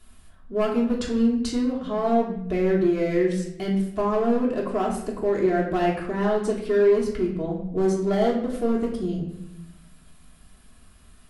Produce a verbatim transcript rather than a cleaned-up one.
walking between two halberdiers and followed across the courtyard by crowds of curious people, was led before the king.